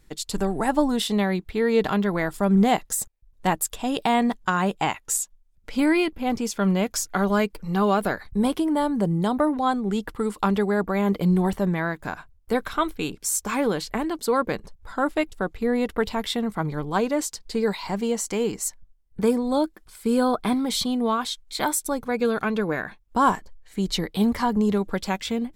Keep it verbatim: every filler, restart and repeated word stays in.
to the revolutionary period underwear from Knix. That's K N I X. Period panties from Knix are like no other, making them the number one leak-proof underwear brand in North America. They're comfy, stylish, and absorbent, perfect for period protection from your lightest to your heaviest days. They look, feel, and machine wash just like regular underwear, but feature incognito protection